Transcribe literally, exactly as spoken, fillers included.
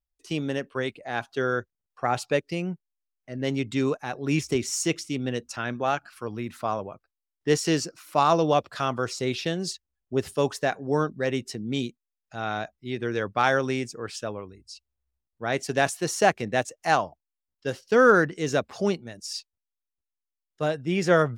fifteen minute break after prospecting, and then you do at least a sixty minute time block for lead follow-up. This is follow-up conversations with folks that weren't ready to meet uh, either their buyer leads or seller leads, right? So that's the second, that's L. The third is appointments, but these are